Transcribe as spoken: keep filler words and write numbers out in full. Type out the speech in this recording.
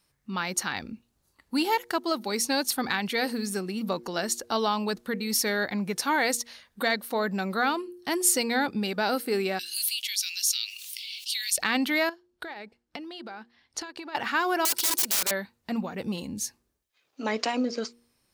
My Time. We had a couple of voice notes from Andrea, who's the lead vocalist, along with producer and guitarist Greg Ford Nungaram and singer Meba Ophelia, who features on the song. Here's Andrea, Greg, and Meba talking about how it all came together and what it means. My Time is a